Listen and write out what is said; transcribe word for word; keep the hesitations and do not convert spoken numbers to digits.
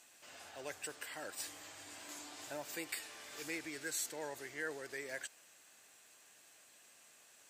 electric cart. I don't think it may be this store over here where they actually